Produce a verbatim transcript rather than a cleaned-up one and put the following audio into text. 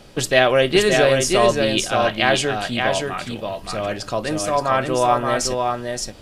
Was that what I did? Is I installed the uh, Azure Key Vault module. So I just called install module on this.